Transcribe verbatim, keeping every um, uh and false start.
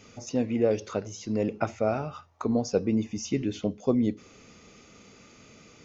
L'ancien village traditionnel Afar commence à bénéficier de son premier